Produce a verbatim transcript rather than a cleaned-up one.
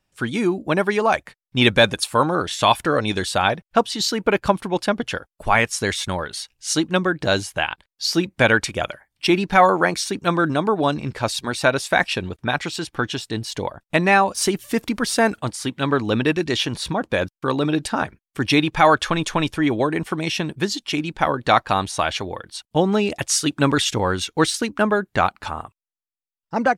For you, whenever you like. Need a bed that's firmer or softer on either side? Helps you sleep at a comfortable temperature. Quiets their snores. Sleep Number does that. Sleep better together. J D Power ranks Sleep Number number one in customer satisfaction with mattresses purchased in-store. And now, save fifty percent on Sleep Number limited edition smart beds for a limited time. For J D Power twenty twenty-three award information, visit j d power dot com slash awards. Only at Sleep Number stores or sleep number dot com. I'm Doctor